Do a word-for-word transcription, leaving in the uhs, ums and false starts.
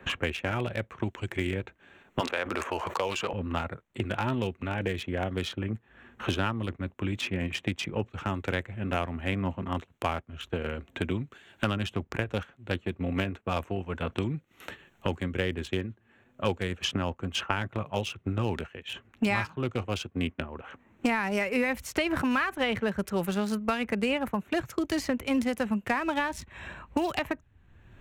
speciale appgroep gecreëerd. Want we hebben ervoor gekozen om naar, in de aanloop naar deze jaarwisseling gezamenlijk met politie en justitie op te gaan trekken en daaromheen nog een aantal partners te, te doen. En dan is het ook prettig dat je het moment waarvoor we dat doen, ook in brede zin, ook even snel kunt schakelen als het nodig is. Ja. Maar gelukkig was het niet nodig. Ja, ja, u heeft stevige maatregelen getroffen, zoals het barricaderen van vluchtroutes en het inzetten van camera's. Hoe effectief